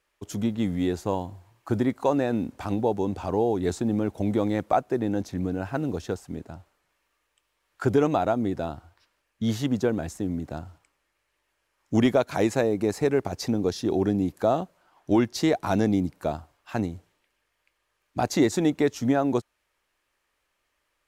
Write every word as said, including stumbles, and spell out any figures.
죽이기 위해서 그들이 꺼낸 방법은 바로 예수님을 공경에 빠뜨리는 질문을 하는 것이었습니다. 그들은 말합니다. 이십이 절 말씀입니다. 우리가 가이사에게 세를 바치는 것이 옳으니까 옳지 않으니까 하니. 마치 예수님께 중요한 것